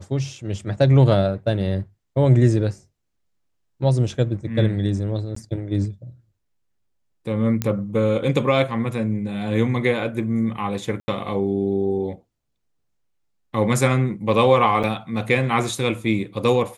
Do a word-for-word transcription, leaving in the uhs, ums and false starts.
مفهوش، مش محتاج لغة تانية يعني، هو انجليزي بس. معظم الشركات بتتكلم امم انجليزي، معظم الناس بتتكلم انجليزي. تمام. طب آه، انت برأيك عامة، آه، يوم ما جاي اقدم على شركة او او مثلا بدور على مكان عايز اشتغل فيه، ادور